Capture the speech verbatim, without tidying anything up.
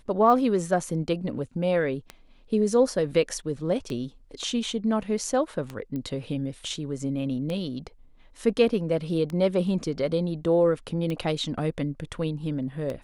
But while he was thus indignant with Mary, he was also vexed with Letty that she should not herself have written to him if she was in any need, forgetting that he had never hinted at any door of communication opened between him and her.